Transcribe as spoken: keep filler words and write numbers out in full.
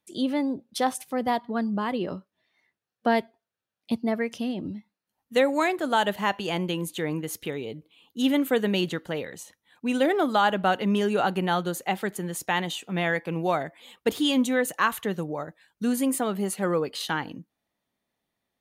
even just for that one barrio. But it never came. There weren't a lot of happy endings during this period, even for the major players. We learn a lot about Emilio Aguinaldo's efforts in the Spanish-American War, but he endures after the war, losing some of his heroic shine.